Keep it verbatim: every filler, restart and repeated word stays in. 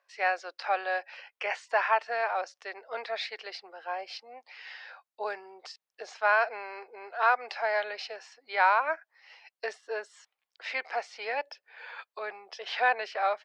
ja so tolle Gäste hatte aus den unterschiedlichen Bereichen. Und es war ein, ein abenteuerliches Jahr. Es ist viel passiert und ich höre nicht auf,